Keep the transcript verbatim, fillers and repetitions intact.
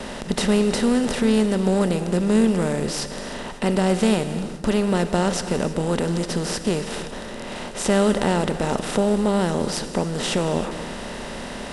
Between two and three in the morning the moon rose, and I then, putting my basket aboard a little skiff, sailed out about four miles from the shore.